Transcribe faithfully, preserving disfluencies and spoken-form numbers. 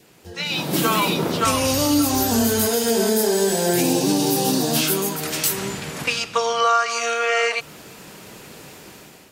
People, are you ready?